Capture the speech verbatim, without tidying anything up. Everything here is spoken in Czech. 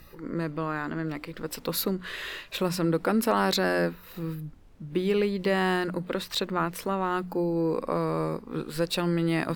mi bylo, já nevím, nějakých dvacet osm, šla jsem do kanceláře v bílý den, uprostřed Václaváku, uh, začal mě